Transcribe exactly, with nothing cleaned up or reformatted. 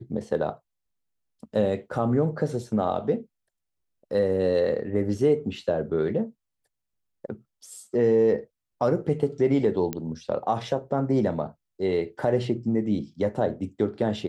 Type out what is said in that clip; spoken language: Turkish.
mesela. E, kamyon kasasını abi e, revize etmişler böyle. E, arı petekleriyle doldurmuşlar. Ahşaptan değil ama e, kare şeklinde değil, yatay, dikdörtgen şeklinde.